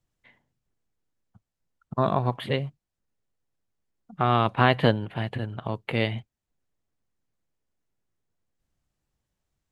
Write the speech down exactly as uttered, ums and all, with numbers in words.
Ờ, học sinh. À, Python, Python, ok.